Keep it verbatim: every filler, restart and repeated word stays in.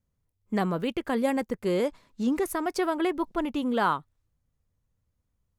நம்ம வீட்டு கல்யாணத்துக்கு இங்க சமைச்சவங்களே புக் பண்ணிட்டீங்களா?